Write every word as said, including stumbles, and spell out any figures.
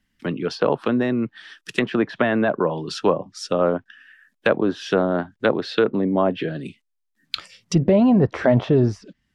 yourself, and then potentially expand that role as well. So that was uh, that was certainly my journey. Did being in the trenches